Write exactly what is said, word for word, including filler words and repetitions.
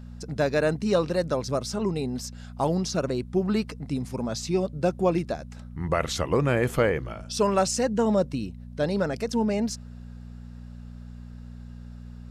de garantir el dret dels barcelonins a un servei públic d'informació de qualitat. Barcelona F M. Són les set del matí. Tenim en aquests moments